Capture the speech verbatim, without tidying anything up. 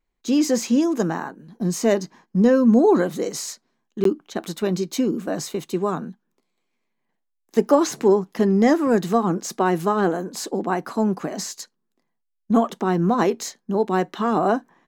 Jesus healed the man and said, "No more of this," Luke chapter twenty-two, verse fifty-one. The gospel can never advance by violence or by conquest, not by might nor by power,